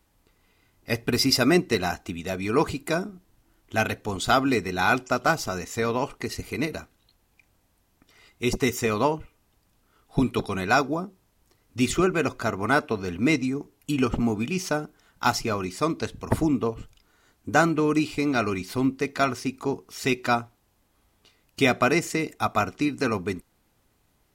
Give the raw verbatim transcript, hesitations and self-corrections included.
Es precisamente la actividad biológica la responsable de la alta tasa de C O dos que se genera. Este C O dos, junto con el agua, disuelve los carbonatos del medio y los moviliza hacia horizontes profundos, dando origen al horizonte cálcico C K, que aparece a partir de los